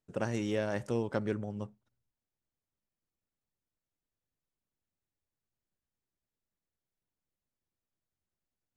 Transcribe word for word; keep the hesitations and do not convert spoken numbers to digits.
tragedia, esto cambió el mundo.